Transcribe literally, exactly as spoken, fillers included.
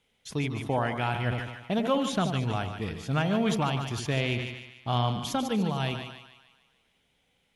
sleep before I got here, and it goes something like this. And I always like to say um, something like,